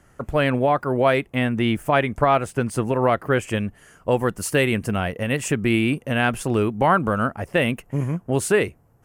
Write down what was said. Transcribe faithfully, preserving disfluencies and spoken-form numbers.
playing Walker White and the Fighting Protestants of Little Rock Christian over at the stadium tonight, and it should be an absolute barn burner, I think. Mm-hmm. We'll see.